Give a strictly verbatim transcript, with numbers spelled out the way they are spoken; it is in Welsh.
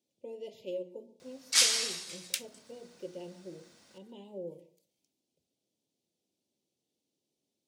Roeddech chi o gwmpas doi yn cerdded gyda nhw am awr.